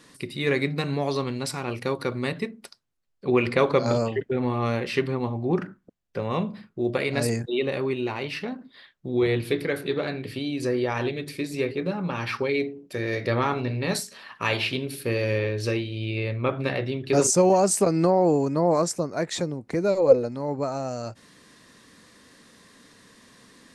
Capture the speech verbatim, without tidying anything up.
كتيرة جدا، معظم الناس على الكوكب ماتت، والكوكب بقى اه. شبه مه- شبه مهجور. تمام، وباقي ناس ايوه. قليلة قوي اللي عايشة. والفكرة في ايه بقى، ان في زي عالمة فيزياء كده مع شوية آه، جماعة من الناس عايشين في زي مبنى قديم كده. بس هو اصلا نوعه نوعه اصلا اكشن وكده، ولا نوعه بقى